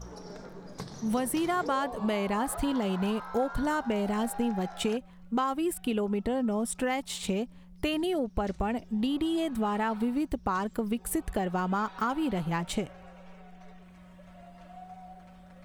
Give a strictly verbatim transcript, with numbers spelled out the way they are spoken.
વઝીરાબાદ બૈરાઝથી લઈને ઓખલા બૈરાઝની વચ્ચે બાવીસ કિલોમીટરનો સ્ટ્રેચ છે, તેની ઉપર પણ ડીડીએ દ્વારા વિવિધ પાર્ક વિકસિત કરવામાં આવી રહ્યા છે.